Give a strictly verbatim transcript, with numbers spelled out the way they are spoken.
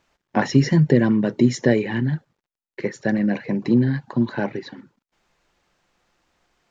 Así se enteran Batista y Hannah que están en Argentina con Harrison.